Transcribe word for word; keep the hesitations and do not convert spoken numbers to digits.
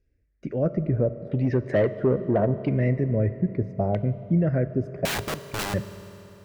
Die Orte gehörten zu dieser Zeit zur Landgemeinde Neuhückeswagen innerhalb des Kreises Peine.